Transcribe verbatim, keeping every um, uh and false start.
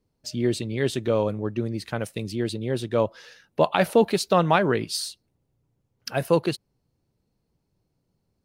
years and years ago, and we're doing these kind of things years and years ago. But I focused on my race. I focused